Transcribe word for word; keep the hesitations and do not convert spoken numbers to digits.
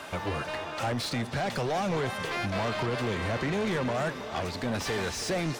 At work. I'm Steve Peck along with Mark Ridley. Happy New Year, Mark. I was going to say the same